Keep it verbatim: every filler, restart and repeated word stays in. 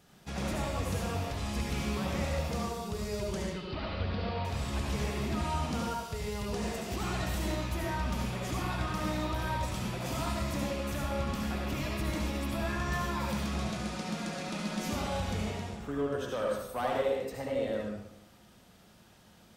Pre-order starts Friday at ten A M